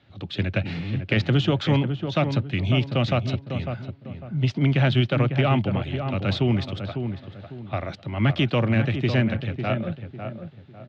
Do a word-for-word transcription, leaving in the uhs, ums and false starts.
että mm-hmm. kestävyysjuoksuun satsattiin, hiihtoon satsattiin. Minkähän syystä ruvettiin ampumahiihtoa tai suunnistusta harrastamaan. Mäkitorneja tehtiin sen takia, että